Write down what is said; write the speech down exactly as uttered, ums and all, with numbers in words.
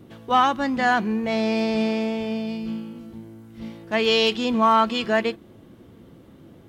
wabandame kayegin wagi garik